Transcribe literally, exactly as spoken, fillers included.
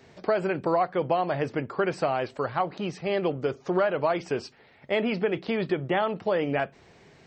President Barack Obama has been criticized for how he's handled the threat of ISIS, and he's been accused of downplaying that.